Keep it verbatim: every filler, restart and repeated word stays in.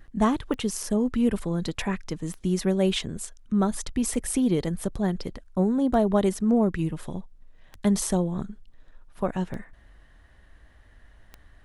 That which is so beautiful and attractive as these relations must be succeeded and supplanted only by what is more beautiful, and so on, forever.